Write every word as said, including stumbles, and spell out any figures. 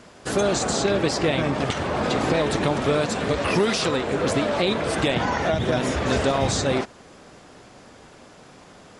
First service game, which he failed to convert, but crucially, it was the eighth game when Nadal saved.